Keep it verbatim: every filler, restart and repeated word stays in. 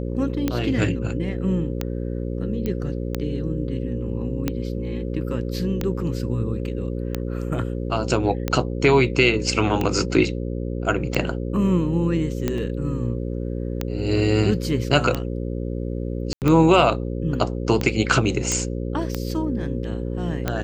本当に好きなはいはいはい。人はね、うん。紙で買って読んでるのが多いですね。っていうか、積んどくもすごい多いけど。あ、じゃあもう買っておいて、そのままずっといあるみたいな。うん、多いです。うん。どっえー、なんかちですか？自分はうん。圧倒的に紙です。あ、そうなんだ。はい。はい。